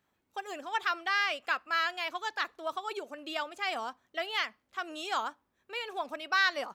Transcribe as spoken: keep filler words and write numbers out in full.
คนอื่นเขาก็ทำได้กลับมาไงเขาก็กักตัวเขาก็อยู่คนเดียวไม่ใช่เหรอแล้วเนี่ยทำงี้เหรอไม่เป็นห่วงคนในบ้านเลยเหรอ